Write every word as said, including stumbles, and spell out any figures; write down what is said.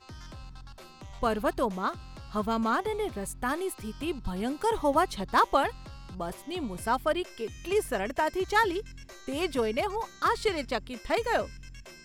પર્વતોમાં હવામાન અને રસ્તાની સ્થિતિ ભયંકર હોવા છતાં પણ બસની મુસાફરી કેટલી સરળતાથી ચાલી તે જોઈને હું આશ્ચર્યચકિત થઈ ગયો!